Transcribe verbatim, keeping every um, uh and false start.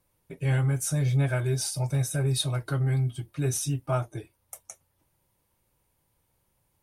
et un médecin généraliste sont installés sur la commune du Plessis-Pâté.